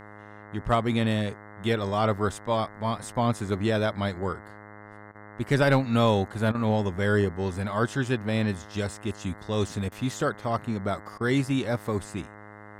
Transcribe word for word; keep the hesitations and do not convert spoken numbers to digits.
you're probably going to get a lot of resp- responses of, yeah, that might work. Because I don't know, because I don't know all the variables, and Archer's Advantage just gets you close. And if you start talking about crazy F O C,